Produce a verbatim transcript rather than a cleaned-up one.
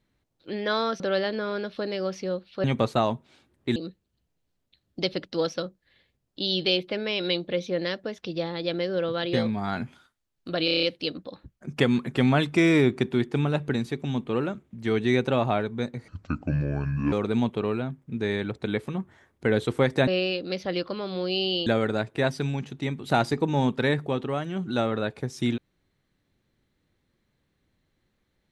No, Motorola no, no fue negocio, fue Año pasado. Y defectuoso. Y de este me, me impresiona pues que ya, ya me duró qué varios, mal. varios tiempo. Qué, qué mal que, que tuviste mala experiencia con Motorola. Yo llegué a trabajar ve- este, como vendedor de Motorola de los teléfonos, pero eso fue este año. Fue- me salió como muy, La verdad es que hace mucho tiempo, o sea, hace como tres, cuatro años, la verdad es que sí